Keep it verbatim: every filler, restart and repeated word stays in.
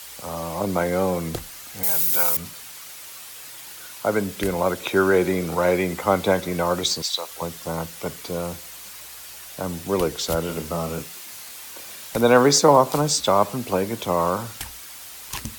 uh, on my own, and um, I've been doing a lot of curating, writing, contacting artists and stuff like that, but uh, I'm really excited about it. And then every so often I stop and play guitar.